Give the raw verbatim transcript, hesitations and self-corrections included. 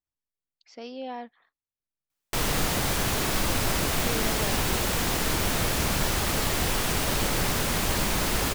सही है यार। खेलने जाएंगे।